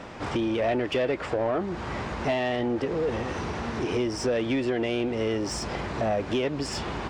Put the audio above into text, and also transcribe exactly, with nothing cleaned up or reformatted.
the energetic form, and his uh, username is uh, Gibbs